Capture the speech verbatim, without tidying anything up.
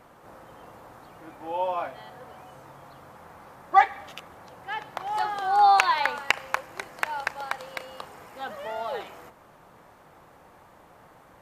Good boy. Break. Good boy. Good boy. Good job, buddy. Good boy.